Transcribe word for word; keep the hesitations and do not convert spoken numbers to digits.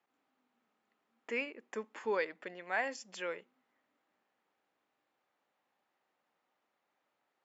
ты тупой понимаешь джой